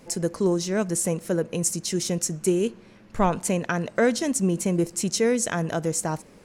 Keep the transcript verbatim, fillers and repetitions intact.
to the closure of the Saint Philip Institution today, prompting an urgent meeting with teachers and other staff.